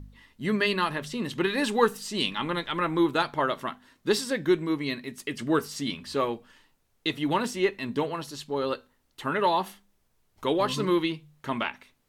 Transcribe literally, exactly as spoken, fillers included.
You may not have seen this, but it is worth seeing. I'm gonna I'm gonna move that part up front. This is a good movie, and it's it's worth seeing. So if you want to see it and don't want us to spoil it, turn it off, go watch mm-hmm. the movie, come back.